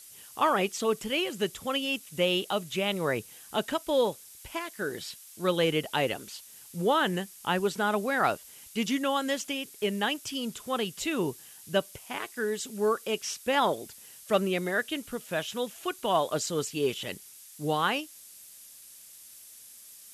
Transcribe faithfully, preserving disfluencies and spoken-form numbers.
All right, so today is the twenty-eighth day of January. A couple Packers-related items. One I was not aware of. Did you know on this date in nineteen twenty-two, the Packers were expelled from the American Professional Football Association? Why?